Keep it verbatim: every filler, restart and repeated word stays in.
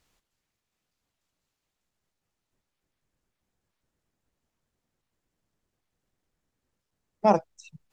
Marte.